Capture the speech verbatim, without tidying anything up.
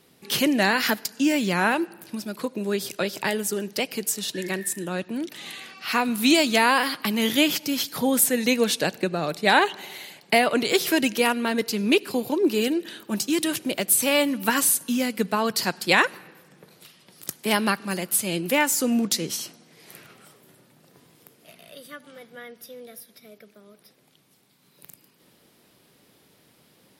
Kinder habt ihr ja, ich muss mal gucken, wo ich euch alle so entdecke zwischen den ganzen Leuten, haben wir ja eine richtig große Lego-Stadt gebaut, ja? Und ich würde gern mal mit dem Mikro rumgehen und ihr dürft mir erzählen, was ihr gebaut habt, ja? Wer mag mal erzählen? Wer ist so mutig? Ich habe mit meinem Team das Hotel gebaut.